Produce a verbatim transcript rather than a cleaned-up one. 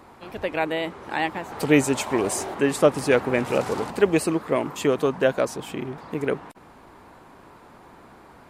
Câte grade ai acasă? treizeci plus, deci toată ziua cu ventilatorul. Trebuie să lucrăm și eu tot de acasă și e greu.